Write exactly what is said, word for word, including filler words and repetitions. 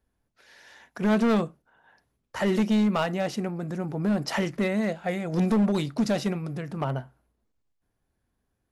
그래가지고 달리기 많이 하시는 분들은 보면 잘 때 아예 운동복 입고 자시는 분들도 많아.